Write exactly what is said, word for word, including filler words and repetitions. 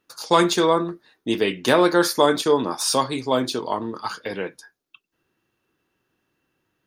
chláintiúil ann, ní bheidh geilleagar sláintiúil ná sochaí chláintiúil ann ach oiread.